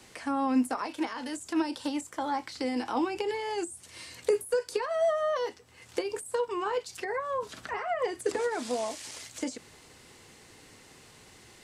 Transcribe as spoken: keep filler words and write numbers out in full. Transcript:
cone so I can add this to my case collection. Oh my goodness, it's so cute. Thanks so much, girl. Ah, it's adorable. Tissue.